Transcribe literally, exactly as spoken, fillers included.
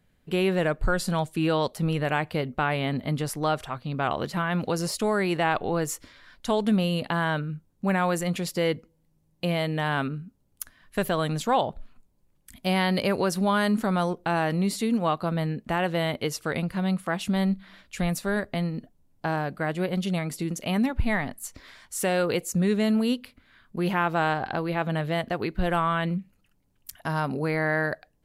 gave it a personal feel to me that I could buy in and just love talking about all the time was a story that was told to me um, when I was interested in um, fulfilling this role. And it was one from a, a new student welcome, and that event is for incoming freshmen, transfer, and uh, graduate engineering students and their parents. So it's move-in week. We have a, a we have an event that we put on um, where